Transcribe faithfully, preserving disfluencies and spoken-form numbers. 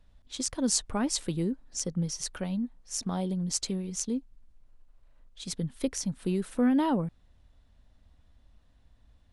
"She's got a surprise for you," said Missus Crane, smiling mysteriously. "She's been fixing for you for an hour."